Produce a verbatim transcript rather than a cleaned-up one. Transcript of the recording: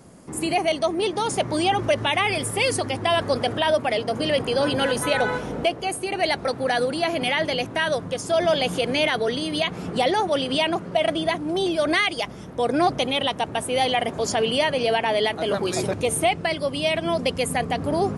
Si desde el dos mil doce pudieron preparar el censo que estaba contemplado para el dos mil veintidós y no lo hicieron, ¿de qué sirve la Procuraduría General del Estado, que solo le genera a Bolivia y a los bolivianos pérdidas millonarias por no tener la capacidad y la responsabilidad de llevar adelante los juicios? Que sepa el gobierno de que Santa Cruz